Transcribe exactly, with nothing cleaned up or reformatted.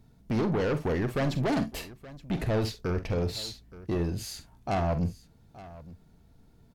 be aware of where your friends went, because Ertos is um,